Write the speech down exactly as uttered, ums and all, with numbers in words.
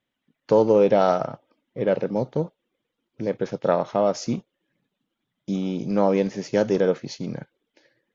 todo era, era remoto, la empresa trabajaba así y no había necesidad de ir a la oficina.